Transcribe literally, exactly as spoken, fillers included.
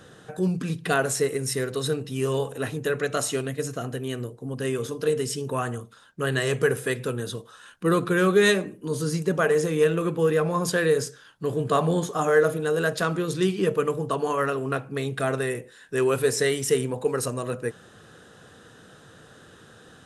complicarse en cierto sentido las interpretaciones que se están teniendo. Como te digo, son treinta y cinco años, no hay nadie perfecto en eso. Pero creo que, no sé si te parece bien, lo que podríamos hacer es, nos juntamos a ver la final de la Champions League y después nos juntamos a ver alguna main card de, de U F C y seguimos conversando al respecto.